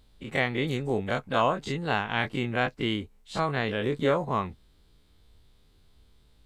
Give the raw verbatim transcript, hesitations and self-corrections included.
Ngày càng đến những vùng đất đó chính là Akinrati, sau này là nước Giáo Hoàng.